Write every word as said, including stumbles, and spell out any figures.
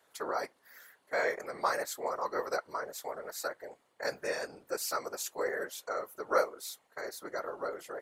to write. Okay, and then minus one, I'll go over that minus one in a second. And then the sum of the squares of the rows. Okay, so we got our rows right